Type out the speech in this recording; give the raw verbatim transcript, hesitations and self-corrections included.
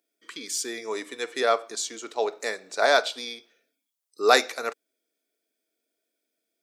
piecing, or even if you have issues with how it ends. I actually like and